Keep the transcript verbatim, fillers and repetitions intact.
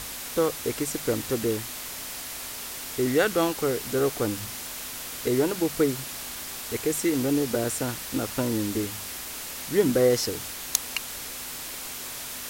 tɔ ɛkɛsi pɛm tɔ bɛ ewia dɔn kɔ dɔrɔ kɔn ewia no bɔpɔ yi ɛkɛsi ndɔne baasa na fan yimbe wim bɛyɛ hyɛ